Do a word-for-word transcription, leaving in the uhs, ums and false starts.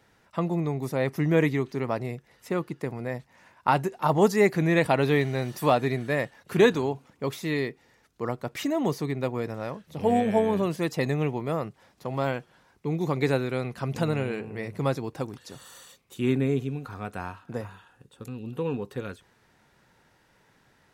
한국 농구사의 불멸의 기록들을 많이 세웠기 때문에 아드, 아버지의 그늘에 가려져 있는 두 아들인데 그래도 역시 뭐랄까 피는 못 속인다고 해야 되나요? 허웅, 네. 허웅 선수의 재능을 보면 정말 농구 관계자들은 감탄을 음. 네, 금하지 못하고 있죠. 디엔에이의 힘은 강하다. 네. 아, 저는 운동을 못 해가지고